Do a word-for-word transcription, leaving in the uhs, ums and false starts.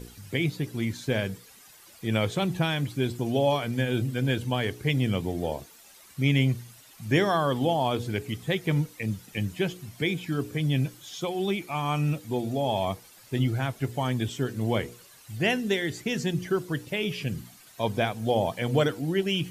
basically said, you know, sometimes there's the law and then there's my opinion of the law, meaning there are laws that if you take them and, and just base your opinion solely on the law, then you have to find a certain way. Then there's his interpretation of that law and what it really